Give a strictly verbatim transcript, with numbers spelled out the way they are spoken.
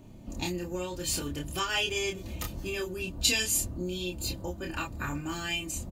and the world is so divided. You know, we just need to open up our minds